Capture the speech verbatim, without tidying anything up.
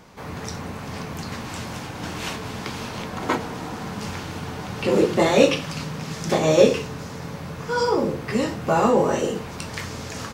Can we bake? Bake? Oh, good boy.